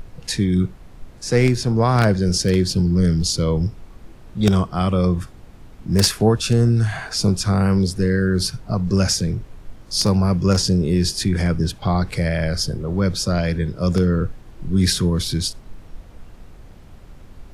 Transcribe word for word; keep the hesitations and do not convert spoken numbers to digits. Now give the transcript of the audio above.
to save some lives and save some limbs. So, you know, out of misfortune, sometimes there's a blessing. So my blessing is to have this podcast and the website and other resources